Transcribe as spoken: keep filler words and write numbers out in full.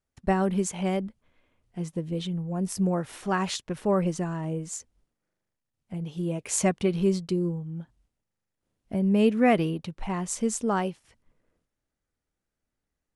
bowed his head as the vision once more flashed before his eyes, and he accepted his doom and made ready to pass his life